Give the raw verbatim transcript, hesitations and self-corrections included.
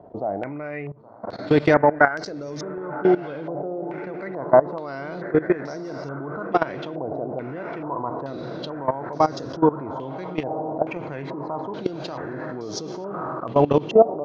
giải năm nay. Về kèo bóng đá, trận đấu giữa Liverpool và Everton theo các nhà cái châu Á với việc đã nhận thấy bốn thất bại trong bảy trận gần nhất trên mọi mặt trận, trong đó có ba trận thua với tỷ số cách biệt, đã cho thấy sự sa sút nghiêm trọng của Scott ở vòng đấu trước.